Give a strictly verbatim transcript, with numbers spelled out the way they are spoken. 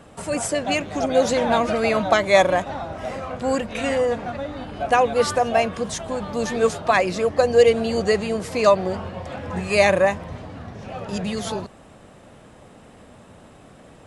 Foi saber que os meus irmãos não iam para a guerra, porque talvez também por descuido dos meus pais. Eu, quando era miúda, vi um filme de guerra e vi o soldado.